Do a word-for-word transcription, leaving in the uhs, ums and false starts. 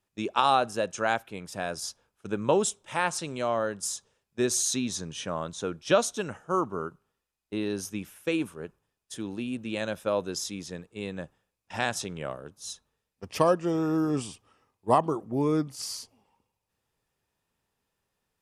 the odds that DraftKings has for the most passing yards this season, Sean. So Justin Herbert is the favorite to lead the N F L this season in passing yards. The Chargers, Robert Woods.